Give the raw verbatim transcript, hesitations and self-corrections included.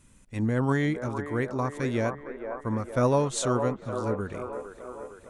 In memory of the great Lafayette, from a fellow servant of liberty.